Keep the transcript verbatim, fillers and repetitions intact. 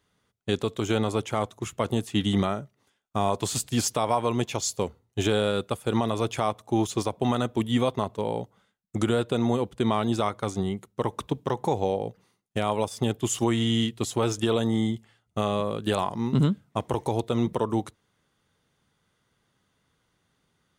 Je to to, že na začátku špatně cílíme a to se stává velmi často, že ta firma na začátku se zapomene podívat na to, kdo je ten můj optimální zákazník, pro, to, pro koho já vlastně tu svoji, to svoje sdělení uh, dělám mm-hmm. a pro koho ten produkt.